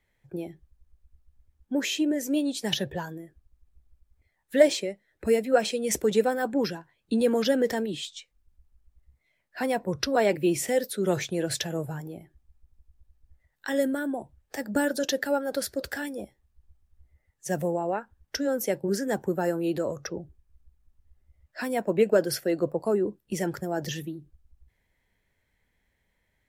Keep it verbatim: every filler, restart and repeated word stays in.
Nie. Musimy zmienić nasze plany. W lesie pojawiła się niespodziewana burza i nie możemy tam iść. Hania poczuła, jak w jej sercu rośnie rozczarowanie. Ale mamo, tak bardzo czekałam na to spotkanie. Zawołała, czując, jak łzy napływają jej do oczu. Hania pobiegła do swojego pokoju i zamknęła drzwi.